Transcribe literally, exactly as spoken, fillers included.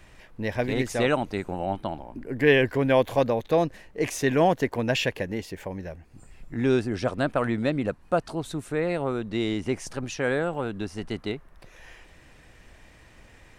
On est ravis. Excellente et qu'on va entendre. Qu'on est en train d'entendre, excellente et qu'on a chaque année, c'est formidable. Le jardin par lui-même, il n'a pas trop souffert des extrêmes chaleurs de cet été ?